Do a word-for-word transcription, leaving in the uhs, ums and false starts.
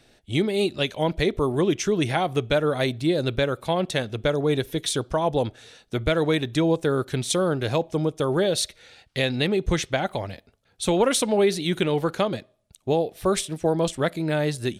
you may, like on paper, really truly have the better idea and the better content, the better way to fix their problem, the better way to deal with their concern, to help them with their risk, and they may push back on it. So what are some ways that you can overcome it? Well, first and foremost, recognize that